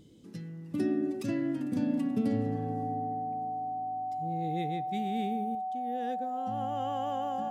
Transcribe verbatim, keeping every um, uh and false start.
Te vi llegar